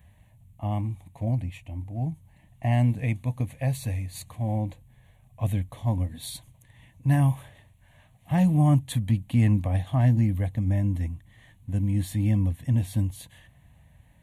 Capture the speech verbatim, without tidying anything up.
um, called Istanbul, and a book of essays called Other Colors. Now, I want to begin by highly recommending the Museum of Innocence